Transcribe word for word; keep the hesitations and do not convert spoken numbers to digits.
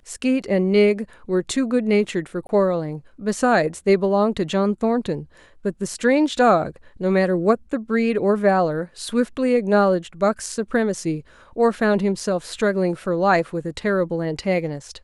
Skeet and Nig were too good-natured for quarreling. Besides, they belonged to John Thornton. But the strange dog, no matter what the breed or valor, swiftly acknowledged Buck's supremacy or found himself struggling for life with a terrible antagonist.